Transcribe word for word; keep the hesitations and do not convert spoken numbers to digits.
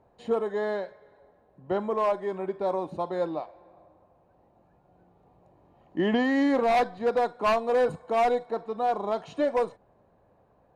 ಅಧ್ಯಕ್ಷರಿಗೆ ಬೆಂಬಲವಾಗಿ ನಡೀತಾ ಇರೋ ಸಭೆಯಲ್ಲ. ಇಡೀ ರಾಜ್ಯದ ಕಾಂಗ್ರೆಸ್ ಕಾರ್ಯಕರ್ತನ ರಕ್ಷಣೆಗೋಸ್ಕರ